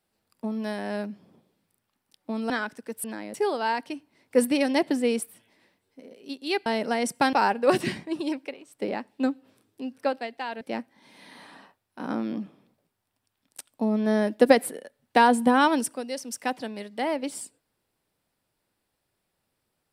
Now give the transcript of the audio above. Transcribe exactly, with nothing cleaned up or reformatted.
Un, un nāktu, kad zinājot cilvēki, kas Dievu nepazīst, iep, lai, lai es pārdot viņiem Kristu, jā. Nu, kaut vai tā, jā. Um, un tāpēc tās dāvanas, ko Dievs mums katram ir devis,